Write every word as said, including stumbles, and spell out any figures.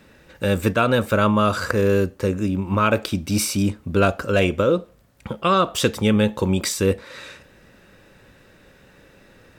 wydane w ramach tej marki D C Black Label, a przetniemy komiksy